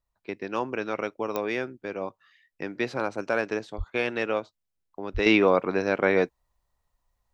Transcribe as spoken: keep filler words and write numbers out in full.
que te nombre, no recuerdo bien, pero empiezan a saltar entre esos géneros, como te digo, desde reggaetón